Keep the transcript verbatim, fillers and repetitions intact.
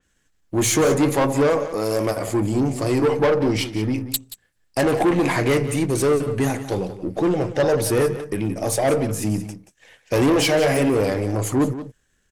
والشقق دي فاضيه، آه، مقفولين، فهيروح برضه يشتري. انا كل الحاجات دي بزود بيها الطلب، وكل ما الطلب زاد الاسعار بتزيد. فدي مش حاجه حلوه يعني. المفروض